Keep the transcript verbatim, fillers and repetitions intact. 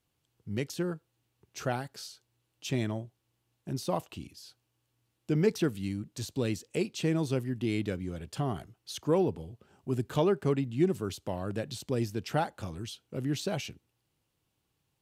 Mixer, Tracks, Channel, and Soft Keys. The Mixer view displays eight channels of your D A W at a time, scrollable, with a color-coded universe bar that displays the track colors of your session.